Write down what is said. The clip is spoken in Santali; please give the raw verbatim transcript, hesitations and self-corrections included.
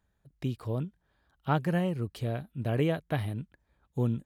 ᱛᱤ ᱠᱷᱚᱱ ᱟᱜᱨᱟᱭ ᱨᱩᱠᱷᱤᱭᱟᱹ ᱫᱟᱲᱮᱭᱟᱜ ᱛᱟᱦᱮᱱ ᱾ ᱩᱱ